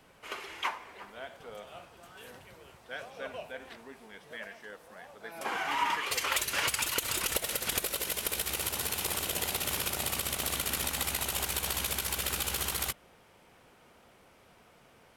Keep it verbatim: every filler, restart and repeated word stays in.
And that, uh, that, that, that is originally a Spanish airframe, but they found a D B six oh seven.